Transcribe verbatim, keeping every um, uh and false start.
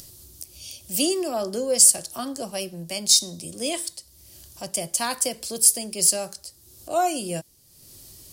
Wie nur Louis hat angehoben Menschen die Licht, hat der Tate plötzlich gesagt, oi,